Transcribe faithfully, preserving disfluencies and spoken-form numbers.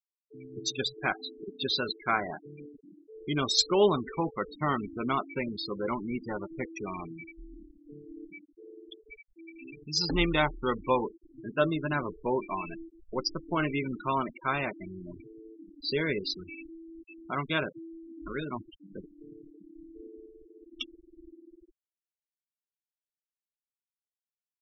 It's just text. It just says kayak. You know, skull and cope are terms. They're not things, so they don't need to have a picture on them. This is named after a boat. It doesn't even have a boat on it. What's the point of even calling it kayak anymore? Seriously. I don't get it. I really don't get it.